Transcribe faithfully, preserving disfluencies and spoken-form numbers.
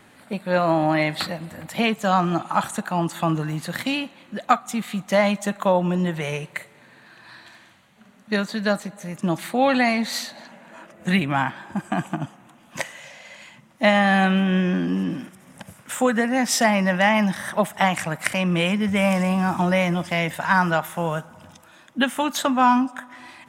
Ik wil even, het heet dan achterkant van de liturgie, de activiteiten komende week. Wilt u dat ik dit nog voorlees? Prima. um, voor de rest zijn er weinig, of eigenlijk geen mededelingen. Alleen nog even aandacht voor de voedselbank